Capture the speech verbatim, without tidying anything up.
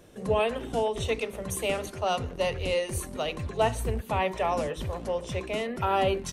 One whole chicken from Sam's Club that is like less than five dollars for a whole chicken. I